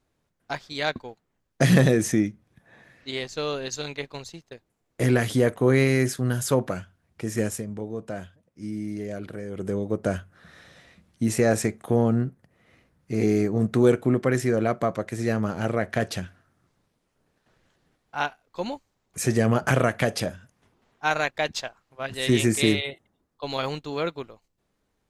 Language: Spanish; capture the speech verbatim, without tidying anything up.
Ajiaco. Sí. ¿Y eso, eso en qué consiste? El ajiaco es una sopa que se hace en Bogotá y alrededor de Bogotá. Y se hace con eh, un tubérculo parecido a la papa que se llama arracacha. Ah, ¿cómo? Se llama arracacha. Arracacha. Vaya, Sí, y en sí, sí. qué, como es un tubérculo.